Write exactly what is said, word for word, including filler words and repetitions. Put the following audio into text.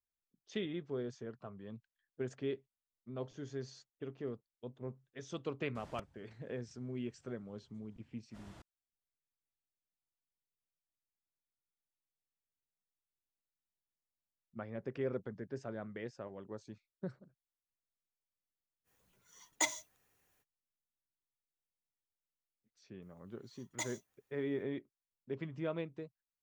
Sí, puede ser también. Pero es que Noxus es, creo que ot- otro, es otro tema aparte. Es muy extremo, es muy difícil. Imagínate que de repente te sale Ambesa o algo así. Sí, no, yo sí, prefe- eh, eh, definitivamente.